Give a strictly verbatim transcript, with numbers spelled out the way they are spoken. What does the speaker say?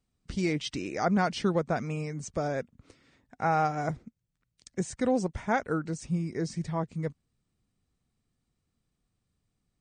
P H D. I'm not sure what that means, but uh, is Skittles a pet, or does he is he talking about